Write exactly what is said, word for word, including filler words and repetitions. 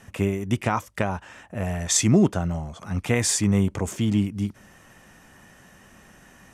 che di Kafka eh, si mutano anch'essi nei profili di